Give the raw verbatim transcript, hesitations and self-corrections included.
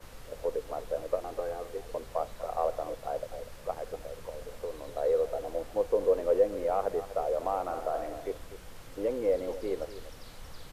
Futismatseja, mutta onhan toi ihan vippun paskaa alkanut aika kahdeksantoista sunnuntai-iltana. Mut tuntuu niinku jengi ahdistaa jo maanantai, niin jengi ei niinku kiinnostaa.